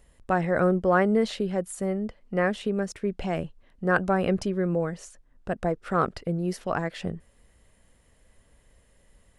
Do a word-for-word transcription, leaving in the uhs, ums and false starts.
By her own blindness she had sinned, now she must repay, not by empty remorse, but by prompt and useful action.